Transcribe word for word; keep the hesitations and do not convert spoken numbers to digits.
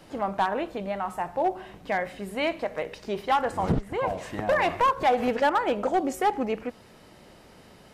qui va me parler, qui est bien dans sa peau, qui a un physique, puis qui est fier de son physique. Confiant. Peu importe qu'il ait vraiment des gros biceps ou des plus